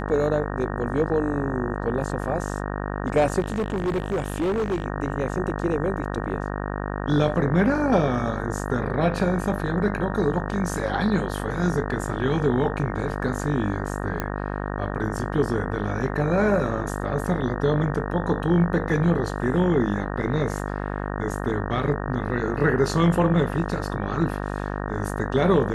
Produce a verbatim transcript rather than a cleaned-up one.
pero ahora de, volvió con, con Last of Us, y cada cierto tiempo viene una fiebre de, de que la gente quiere ver distopías. La primera este, racha de esa fiebre creo que duró quince años, fue desde que salió The Walking Dead, casi este, a principios de, de la década, hasta hace relativamente poco, tuvo un pequeño respiro y apenas este, va, re, regresó en forma de fichas, como Alf. Este, claro,